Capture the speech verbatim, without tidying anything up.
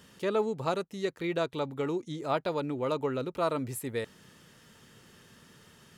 ಕೆಲವು ಭಾರತೀಯ ಕ್ರೀಡಾ ಕ್ಲಬ್ಗಳು ಈ ಆಟವನ್ನು ಒಳಗೊಳ್ಳಲು ಪ್ರಾರಂಭಿಸಿವೆ.